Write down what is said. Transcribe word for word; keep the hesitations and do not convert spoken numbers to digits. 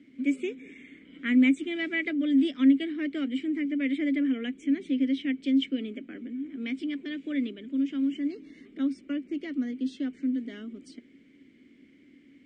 দিছি। আর ম্যাচিংয়ের ব্যাপারটা বলে দিই, অনেকের হয়তো অবজেকশন থাকতে পারে এটার সাথে এটা ভালো লাগছে না, সেই ক্ষেত্রে শার্ট চেঞ্জ করে নিতে পারবেন। ম্যাচিং আপনারা করে নেবেন, কোনো সমস্যা নেই। টপস পার্ক থেকে আপনাদেরকে সেই অপশনটা দেওয়া হচ্ছে।